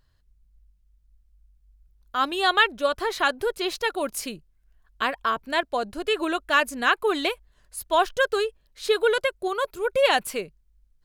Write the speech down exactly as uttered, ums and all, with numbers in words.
আমি আমার যথাসাধ্য চেষ্টা করছি, আর আপনার পদ্ধতিগুলো কাজ না করলে স্পষ্টতই সেগুলোতে কোনও ত্রুটি আছে।